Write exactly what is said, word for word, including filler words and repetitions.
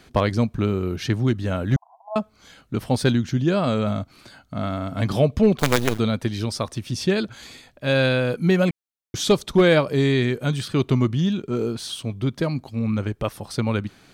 Par exemple, chez vous, eh bien, Luc Julia, le français Luc Julia, un, un, un grand ponte, on va dire, de l'intelligence artificielle. Euh, mais malgré tout, software et industrie automobile euh, ce sont deux termes qu'on n'avait pas forcément l'habitude